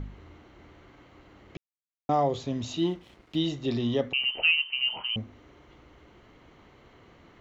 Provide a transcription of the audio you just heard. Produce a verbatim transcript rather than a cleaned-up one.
наус эм си пиздили я